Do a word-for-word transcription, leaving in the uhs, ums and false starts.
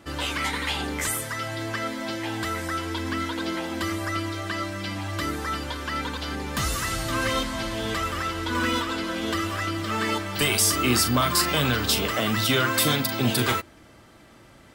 This is Max Energy and you're tuned into the